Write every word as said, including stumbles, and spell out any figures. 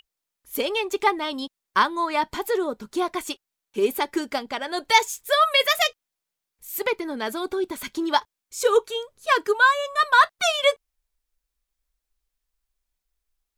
制限時間内に暗号やパズルを解き明かし、閉鎖空間からの脱出を目指せ。すべての謎を解いた先には賞金ひゃくまんえんが待っている。